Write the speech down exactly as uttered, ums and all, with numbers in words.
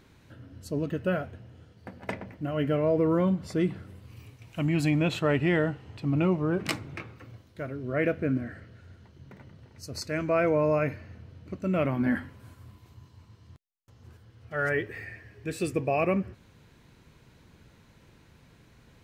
So look at that. Now we got all the room. See, I'm using this right here to maneuver it. Got it right up in there. So stand by while I put the nut on there. All right, this is the bottom.